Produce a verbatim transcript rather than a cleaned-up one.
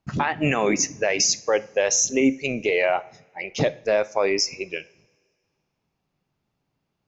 At night they spread their sleeping gear and kept their fires hidden.